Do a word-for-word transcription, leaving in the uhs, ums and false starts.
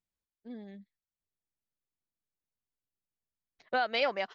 嗯。呃，没有没有，